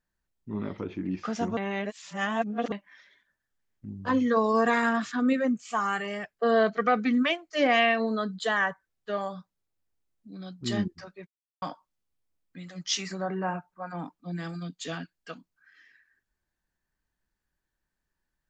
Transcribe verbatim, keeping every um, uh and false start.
Non è Cosa può facilissimo. essere? Mh. Allora, fammi pensare. Uhm, probabilmente è un oggetto. Un Mh. oggetto che no, viene ucciso dall'acqua, no, non è un oggetto.